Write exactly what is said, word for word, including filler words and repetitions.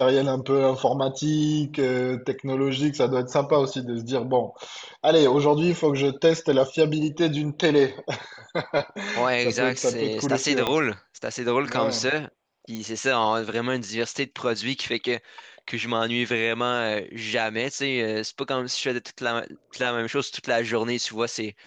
matériel un peu informatique, euh, technologique, ça doit être sympa aussi de se dire, bon, allez, aujourd'hui, il faut que je teste la fiabilité d'une télé. Ouais, Ça peut être, exact. ça peut être C'est c'est cool assez aussi, ouais. drôle. C'est assez drôle comme Ouais. ça. Puis c'est ça, on a vraiment une diversité de produits qui fait que, que je m'ennuie vraiment euh, jamais. Tu sais, Euh, c'est pas comme si je faisais toute la, toute la même chose toute la journée. Tu vois, c'est